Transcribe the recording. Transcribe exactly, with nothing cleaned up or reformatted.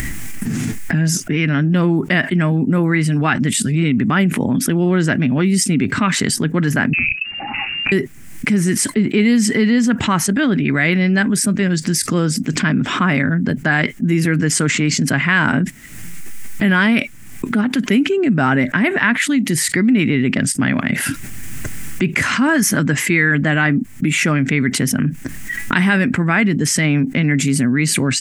There's, you know, no, uh, you know, no reason why. They're just like, you need to be mindful. It's like, well, what does that mean? Well, you just need to be cautious. Like, what does that mean? Because it, it's, it is, it is a possibility, right? And that was something that was disclosed at the time of hire, that, that these are the associations I have. And I got to thinking about it. I've actually discriminated against my wife because of the fear that I'd be showing favoritism. I haven't provided the same energies and resources